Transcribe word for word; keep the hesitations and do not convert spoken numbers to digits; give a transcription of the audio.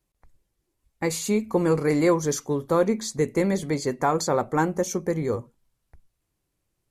Així com els relleus escultòrics de temes vegetals a la planta superior.